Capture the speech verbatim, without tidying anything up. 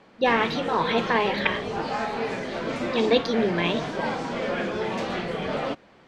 ยาที่หมอให้ไปอะค่ะยังได้กินอยู่ไหม